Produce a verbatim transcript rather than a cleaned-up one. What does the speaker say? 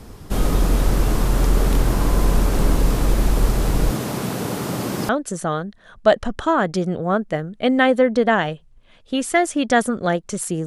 Ounces on, but Papa didn't want them, and neither did I. He says he doesn't like to see